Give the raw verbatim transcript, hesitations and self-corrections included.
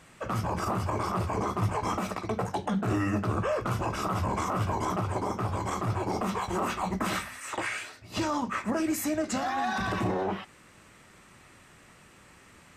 Yo, ladies and gentlemen.